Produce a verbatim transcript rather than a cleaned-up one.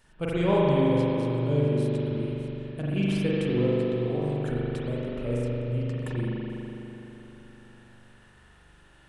But we all knew that it was of no use to believe, and each set to work to do all he could to make the place neat and clean.